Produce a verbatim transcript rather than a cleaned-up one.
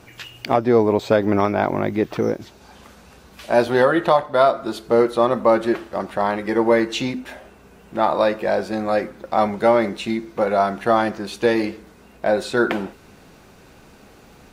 I'll do a little segment on that when I get to it. As we already talked about, this boat's on a budget. I'm trying to get away cheap. Not like as in like I'm going cheap, but I'm trying to stay at a certain